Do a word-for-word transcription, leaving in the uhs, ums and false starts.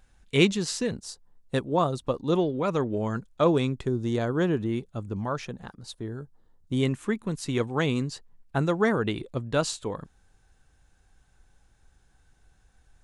Ages since, it was but little weather-worn owing to the aridity of the Martian atmosphere, the infrequency of rains, and the rarity of dust storms.